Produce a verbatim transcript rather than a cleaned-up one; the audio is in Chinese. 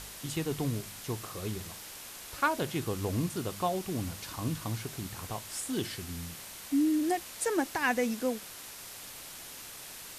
一些的动物就可以了。它的这个笼子的高度呢，常常是可以达到四十厘米。嗯，那这么大的一个